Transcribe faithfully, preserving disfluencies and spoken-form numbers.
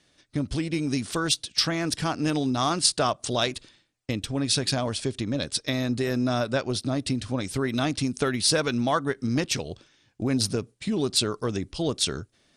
completing the first transcontinental nonstop flight in twenty-six hours, fifty minutes. And in uh, that was nineteen twenty-three. nineteen thirty-seven, Margaret Mitchell wins the Pulitzer or the Pulitzer